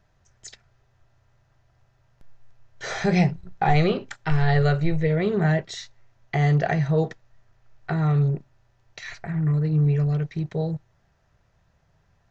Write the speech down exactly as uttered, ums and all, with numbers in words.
Okay, Amy, I love you very much, and I hope, um, God, I don't know, that you meet a lot of people.